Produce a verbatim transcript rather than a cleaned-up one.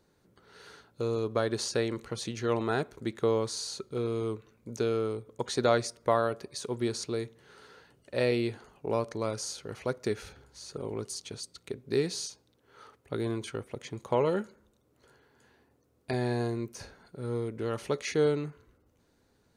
uh, by the same procedural map, because uh, the oxidized part is obviously a lot less reflective. So let's just get this, plug it into reflection color, and uh, the reflection